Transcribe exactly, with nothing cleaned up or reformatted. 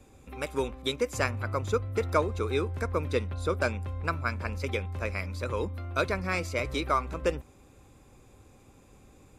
mét vuông, diện tích sàn và công suất, kết cấu chủ yếu, cấp công trình, số tầng, năm hoàn thành xây dựng, thời hạn sở hữu. Ở trang hai sẽ chỉ còn thông tin